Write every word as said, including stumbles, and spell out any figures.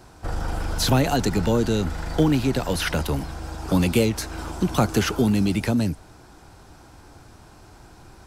Zwei alte Gebäude, ohne jede Ausstattung, ohne Geld und praktisch ohne Medikamente.